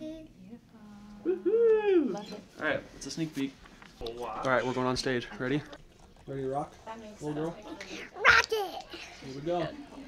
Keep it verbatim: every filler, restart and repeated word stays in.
Woohoo! Love it. All right, it's a sneak peek. Oh, wow. All right, we're going on stage. Ready? Ready to rock? That makes Little girl? Rock it! Here we go.